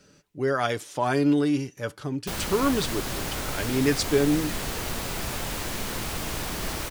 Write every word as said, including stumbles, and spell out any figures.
where I finally have come to terms with winter. I mean, it's been